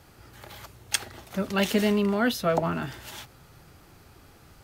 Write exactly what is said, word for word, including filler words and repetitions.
Don't like it anymore, so I want to